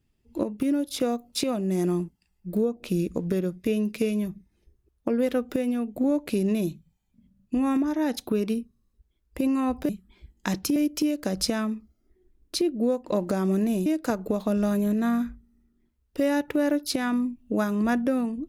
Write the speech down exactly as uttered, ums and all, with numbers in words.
obino cok ci oneno gwoki obedo piny kenyo olwito penyo gwoki ni ngö marac kwedi pi ngö pe atye itye ka cam ci gwok ogamo ni tye ka gwökö lonyona pe atwërö cam wang madong